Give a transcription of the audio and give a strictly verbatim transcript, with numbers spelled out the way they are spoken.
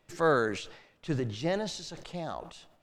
refers to the Genesis account